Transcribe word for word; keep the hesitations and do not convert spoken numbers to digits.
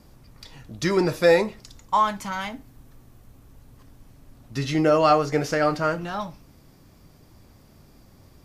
Doing the thing. On time. Did you know I was going to say on time? No.